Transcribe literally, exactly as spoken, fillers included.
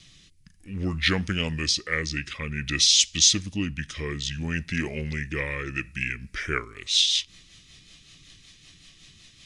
we're jumping on this as a Kanye diss specifically because you ain't the only guy that be in Paris.